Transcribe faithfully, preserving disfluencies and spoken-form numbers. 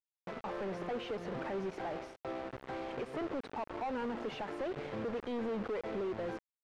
offering a spacious and cosy space. It's simple to pop on and off the chassis with the easy grip levers.